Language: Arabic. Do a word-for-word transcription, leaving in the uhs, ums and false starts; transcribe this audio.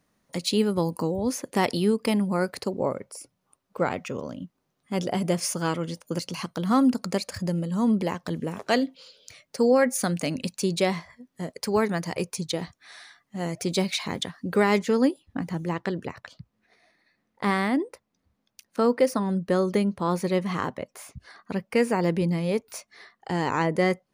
achievable goals that you can work towards gradually. هاد الأهداف الصغار واللي تقدر تلحق لهم تقدر تخدم لهم بالعقل بالعقل. towards something اتجاه uh, towards معناتها اتجاه uh, اتجاه حاجة. gradually معناتها بالعقل بالعقل. and focus on building positive habits. ركز على بناية uh, عادات